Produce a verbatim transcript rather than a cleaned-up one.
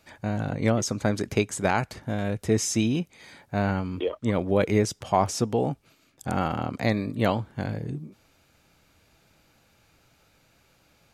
Uh, you know, sometimes it takes that uh, to see, um, yeah. you know, what is possible. Um, and, you know, uh,